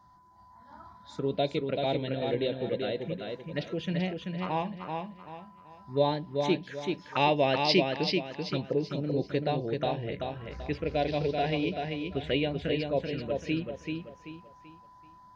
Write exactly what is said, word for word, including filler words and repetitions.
श्रोता के प्रकार मैंने ऑलरेडी आपको बताए थे बताए थे नेक्स्ट क्वेश्चन है क्वेश्चन है आ वाचिक आवाचिक संप्रोग संबंध मुख्यतः होता है किस प्रकार का होता है ये? तो सही आंसर है इसका ऑप्शन नंबर सी।